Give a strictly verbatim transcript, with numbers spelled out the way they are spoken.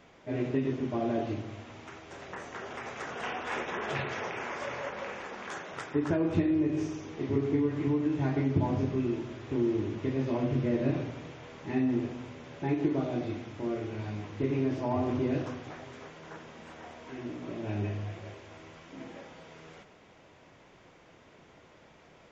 connected to Balaji. Without him, it's, it, would, it, would, it wouldn't have been possible to get us all together. And thank you, Balaji, for uh, getting us all here. And, uh,